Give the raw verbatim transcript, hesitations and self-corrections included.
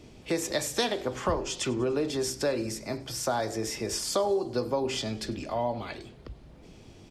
His aesthetic approach to religious studies emphasizes his sole devotion to the Almighty.